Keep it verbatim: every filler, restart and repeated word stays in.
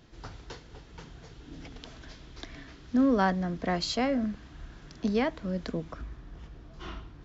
Ну ладно, прощаю, я твой друг.